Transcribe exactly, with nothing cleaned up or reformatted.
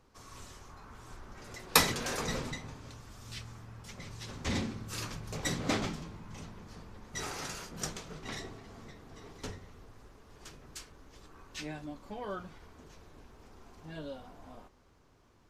Yeah, my cord had a, a